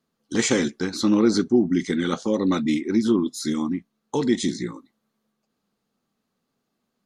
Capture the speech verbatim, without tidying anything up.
Le scelte sono rese pubbliche nella forma di risoluzioni o decisioni.